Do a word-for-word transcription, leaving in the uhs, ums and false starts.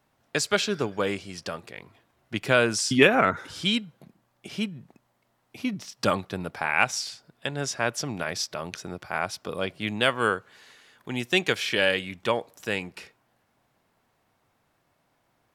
especially the way he's dunking, because yeah, he he he's dunked in the past and has had some nice dunks in the past, but like you never, when you think of Shai, you don't think